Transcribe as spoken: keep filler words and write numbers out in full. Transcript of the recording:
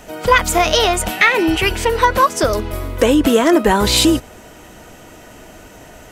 flaps her ears and drinks from her bottle. Baby Annabelle sheep